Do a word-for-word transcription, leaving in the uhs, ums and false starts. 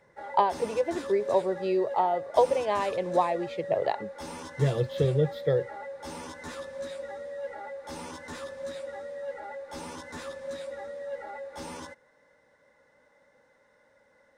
Uh, could you give us a brief overview of OpenAI and why we should know them? Yeah, let's, so let's start.